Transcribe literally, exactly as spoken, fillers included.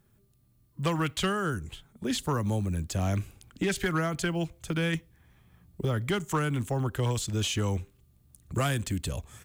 the return, at least for a moment in time, E S P N Roundtable today with our good friend and former co-host of this show, Ryan Tootell.